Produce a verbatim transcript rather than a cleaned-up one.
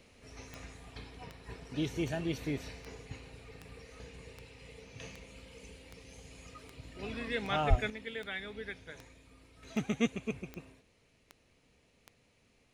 Distis and distis. बोल दीजिए market करने के लिए राइनो भी रखता है।